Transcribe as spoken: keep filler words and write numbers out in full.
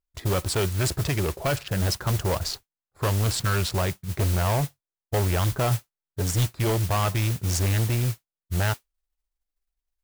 two episodes, this particular question has come to us from listeners like Gamel, Olyanka, Ezekiel, Bobby, Zandy, Matt,